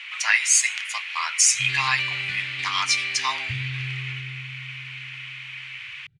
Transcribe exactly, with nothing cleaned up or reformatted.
仔聖佛蘭士街公園打韆鞦。